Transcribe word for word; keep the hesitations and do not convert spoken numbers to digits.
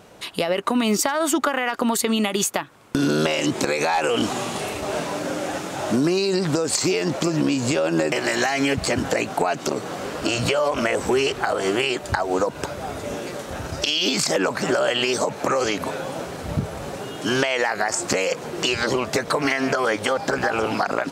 y haber comenzado su carrera como seminarista. Me entregaron mil doscientos millones en el año ochenta y cuatro y yo me fui a vivir a Europa. Hice lo que lo del hijo pródigo. Me la gasté y resulté comiendo bellotas de los marranos.